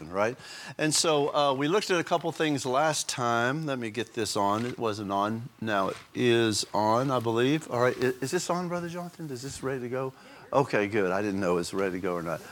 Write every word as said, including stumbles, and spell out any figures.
right? And so uh, we looked at a couple things last time. Let me get this on. It wasn't on. Now it is on, I believe. All right. Is this on, Brother Jonathan? Is this ready to go? Okay, good. I didn't know it was ready to go or not.